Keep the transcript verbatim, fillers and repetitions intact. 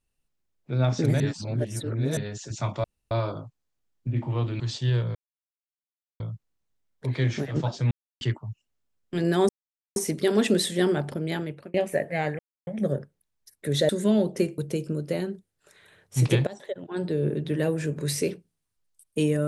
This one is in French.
La dernière semaine, Yes, on bien sûr. et c'est sympa euh, de découvrir de nouveaux aussi euh, auxquels je suis Ouais, pas moi- forcément impliqué, quoi. non, c'est bien. Moi, je me souviens ma première, mes premières années à Londres, que j'allais souvent au Tate, au Tate Moderne. C'était Ok. pas très loin de, de là où je bossais. Et